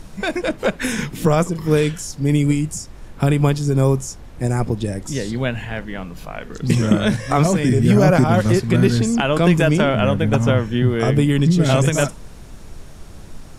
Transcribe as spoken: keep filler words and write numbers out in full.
Frosted Flakes, Mini Wheats, Honey Bunches and Oats, and Apple Jacks. Yeah, you went heavy on the fibers. Yeah. I'm saying if you had a heart condition, I don't think that's our. I don't think that's our view. I bet you're nutritionist. I don't think that's.